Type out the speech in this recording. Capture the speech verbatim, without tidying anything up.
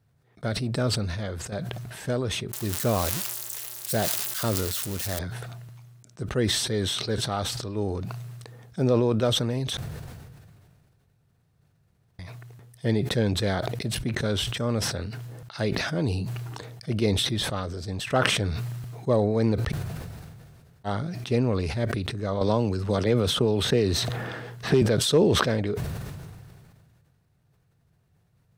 but he doesn't have that fellowship with God that others would have. The priest says, let's ask the Lord, and the Lord doesn't answer. And it turns out it's because Jonathan ate honey against his father's instruction. Well, when the people are generally happy to go along with whatever Saul says, see that Saul's going to